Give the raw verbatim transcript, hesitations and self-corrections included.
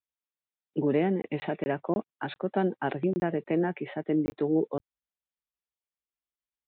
Gurean, esaterako, askotan argindar etenak izaten ditugu oso.